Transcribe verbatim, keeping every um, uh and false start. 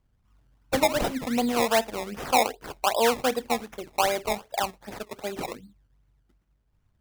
Some of it into mineral resins, salts, are also deposited via dust and precipitation.